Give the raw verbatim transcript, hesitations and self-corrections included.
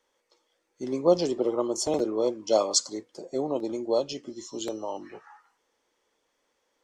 Il linguaggio di programmazione del web JavaScript è uno dei linguaggi più diffusi al mondo.